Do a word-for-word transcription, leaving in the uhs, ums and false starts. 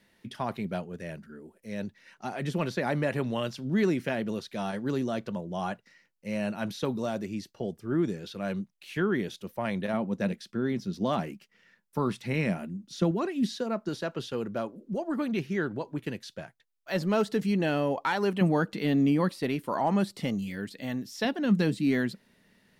talking about with Andrew. And I just want to say I met him once, really fabulous guy, really liked him a lot. And I'm so glad that he's pulled through this. And I'm curious to find out what that experience is like firsthand. So why don't you set up this episode about what we're going to hear and what we can expect? As most of you know, I lived and worked in New York City for almost ten years. And seven of those years,